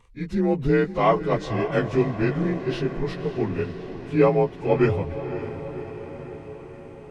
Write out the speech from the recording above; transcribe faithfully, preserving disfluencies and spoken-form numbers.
ইতিমধ্যে তার কাছে একজন বেদুইন এসে প্রশ্ন করলেন, কিয়ামত কবে হবে?